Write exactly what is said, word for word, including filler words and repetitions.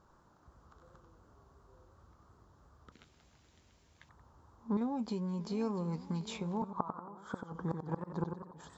люди не делают ничего хорошего для друг друга